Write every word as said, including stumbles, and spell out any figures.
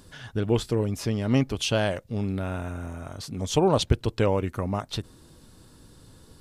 del vostro insegnamento c'è un uh, non solo un aspetto teorico, ma c'è